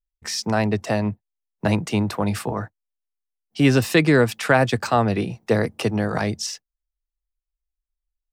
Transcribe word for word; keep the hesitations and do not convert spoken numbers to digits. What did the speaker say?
nine to ten, nineteen twenty-four. He is a figure of tragicomedy, Derek Kidner writes.